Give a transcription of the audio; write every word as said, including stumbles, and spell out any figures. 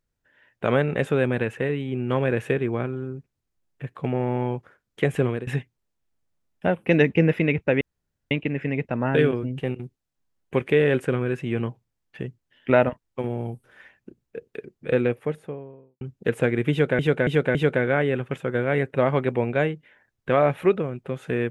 También eso de merecer y no merecer, igual es como, ¿quién se lo merece? Ah, ¿quién, de- quién define que está bien? ¿Quién define que está mal? Digo, Sí, ¿quién, por qué él se lo merece y yo no? Sí, claro. como eh, eh, el esfuerzo, el sacrificio que, que, que, que hagáis, el esfuerzo que hagáis, el trabajo que pongáis, te va a dar fruto. Entonces,